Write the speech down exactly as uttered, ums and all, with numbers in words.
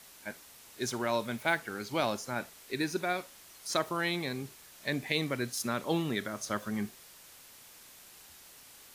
that is a relevant factor as well. It's not, it is about suffering and, and pain, but it's not only about suffering and